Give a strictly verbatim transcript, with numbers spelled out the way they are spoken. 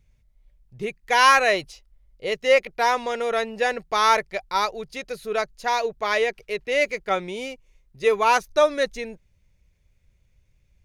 धिक्कार अछि! एतेक टा मनोरञ्जन पार्क आ उचित सुरक्षा उपायक एतेक कमी जे वास्तवमे चिन्ताजनक अछि।